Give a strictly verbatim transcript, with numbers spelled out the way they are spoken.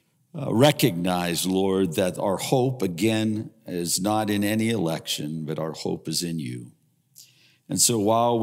uh, recognize, Lord, that our hope, again, is not in any election, but our hope is in you. And so while